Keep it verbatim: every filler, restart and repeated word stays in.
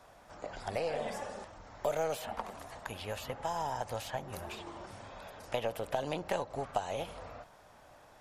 Jaleo. Horroroso. Que yo sepa, dos años. Pero totalmente ocupa, ¿eh?